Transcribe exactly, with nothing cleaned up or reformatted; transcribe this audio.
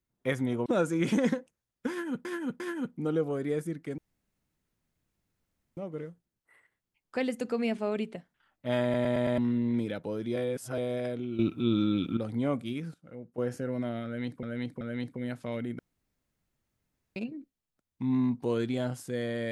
Es mi gobierno, así que no le podría decir que no, no creo. ¿Cuál es tu comida favorita? Eh, mira, podría ser l- l- los ñoquis, eh, puede ser una de mis, de mis, de mis comidas favoritas. ¿Sí? Mm, podría ser